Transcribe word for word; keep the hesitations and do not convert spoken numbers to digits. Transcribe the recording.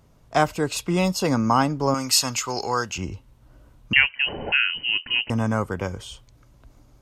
After experiencing a mind-blowing sensual orgy, in an overdose.